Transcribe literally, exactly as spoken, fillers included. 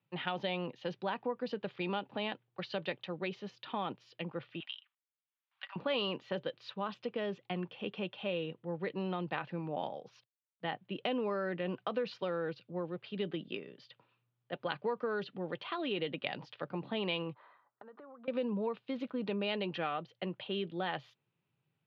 Housing says Black workers at the Fremont plant were subject to racist taunts and graffiti. The complaint says that swastikas and K K K were written on bathroom walls, that the N-word and other slurs were repeatedly used, that Black workers were retaliated against for complaining, and that they were given more physically demanding jobs and paid less.